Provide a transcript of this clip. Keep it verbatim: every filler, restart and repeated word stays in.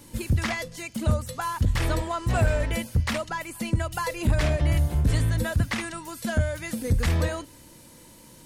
Keep the ratchet close by. Someone murdered. Nobody seen, nobody heard it. Just another funeral service. Niggas will